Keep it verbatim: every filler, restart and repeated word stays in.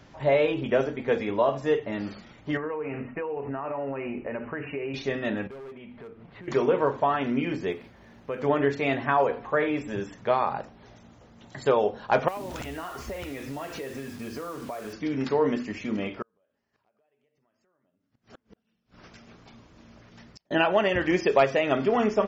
pay. He does it because he loves it, and he really instills not only an appreciation and ability to, to deliver fine music, but to understand how it praises God. So I probably am not saying as much as is deserved by the students or Mister Shoemaker, but I've got to get to my sermon. And I want to introduce it by saying I'm doing something